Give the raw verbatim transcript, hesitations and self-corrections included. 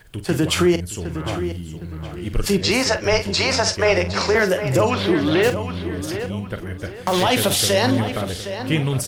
to the tree, to the tree. See, Jesus made, Jesus made it clear that those who live a life of sin